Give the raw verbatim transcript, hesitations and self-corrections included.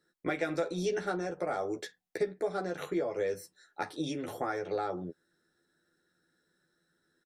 Mae ganddo un hanner brawd, pump o hanner chwiorydd ac un chwaer lawn.